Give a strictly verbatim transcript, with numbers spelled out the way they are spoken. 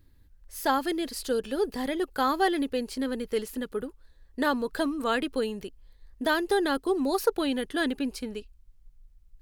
Souvenir స్టోర్లో ధరలు కావాలని పెంచినవని తెలిసినప్పుడు నా ముఖం వాడిపోయింది, దాంతో నాకు మోసపోయినట్లు అనిపించింది.